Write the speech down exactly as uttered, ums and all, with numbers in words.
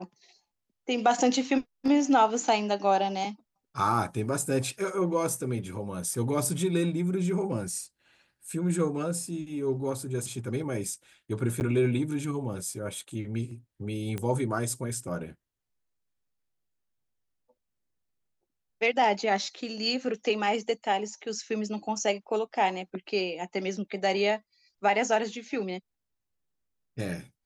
Tem bastante filmes novos saindo agora, né? Ah, tem bastante. Eu, eu gosto também de romance. Eu gosto de ler livros de romance. Filmes de romance eu gosto de assistir também, mas eu prefiro ler livros de romance. Eu acho que me, me envolve mais com a história. Verdade, acho que livro tem mais detalhes que os filmes não conseguem colocar, né? Porque até mesmo que daria várias horas de filme, né? É.